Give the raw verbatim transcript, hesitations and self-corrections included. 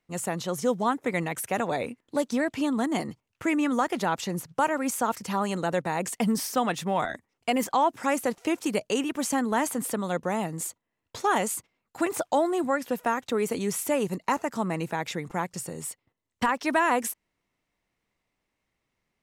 essentials you'll want for your next getaway, like European linen, premium luggage options, buttery soft Italian leather bags, and so much more. And is all priced at fifty to eighty percent less than similar brands. Plus, Quince only works with factories that use safe and ethical manufacturing practices. Pack your bags